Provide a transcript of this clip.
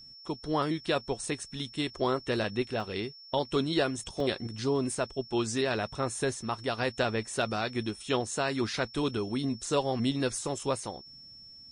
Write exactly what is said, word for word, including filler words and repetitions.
Co.U K pour s'expliquer. Elle a déclaré, Anthony Armstrong-Jones a proposé à la princesse Margaret avec sa bague de fiançailles au château de Windsor en mille neuf cent soixante.